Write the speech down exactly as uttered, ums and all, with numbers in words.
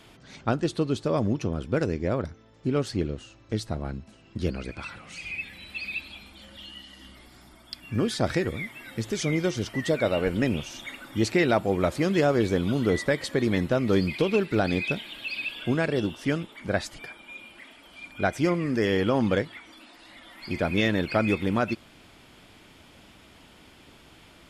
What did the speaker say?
Antes todo estaba mucho más verde que ahora, y los cielos estaban llenos de pájaros. No exagero, ¿eh? Este sonido se escucha cada vez menos, y es que la población de aves del mundo está experimentando en todo el planeta una reducción drástica. La acción del hombre y también el cambio climático